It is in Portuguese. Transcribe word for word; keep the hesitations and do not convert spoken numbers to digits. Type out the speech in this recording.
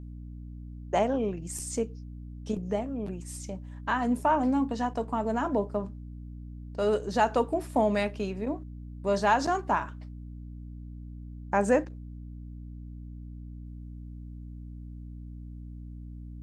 delícia, que delícia. Ah, não fala não, que eu já tô com água na boca. Tô- já tô com fome aqui, viu? Vou já jantar. Fazer